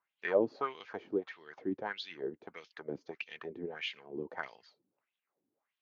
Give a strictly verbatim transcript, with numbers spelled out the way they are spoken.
They also officially tour three times a year to both domestic and international locales.